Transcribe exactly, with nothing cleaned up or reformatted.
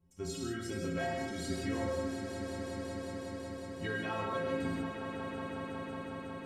The screws in the back to secure. You're now ready.